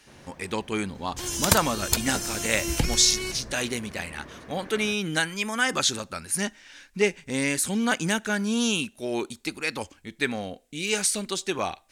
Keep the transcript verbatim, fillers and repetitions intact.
江戸というのはまだまだ田舎でもう湿地帯でみたいな本当に何にもない場所だったんですね。で、えー、そんな田舎にこう行ってくれと言っても家康さんとしては